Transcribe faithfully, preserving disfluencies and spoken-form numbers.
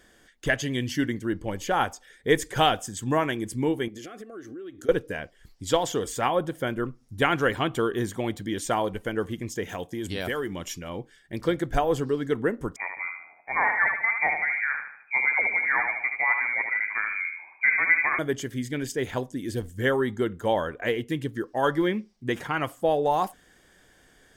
catching and shooting three-point shots. It's cuts, it's running, it's moving. DeJounte Murray's really good at that. He's also a solid defender. DeAndre Hunter is going to be a solid defender if he can stay healthy, as yeah. we very much know. And Clint Capella is a really good rim protector. If he's going to stay healthy, is a very good guard. I think if you're arguing, they kind of fall off.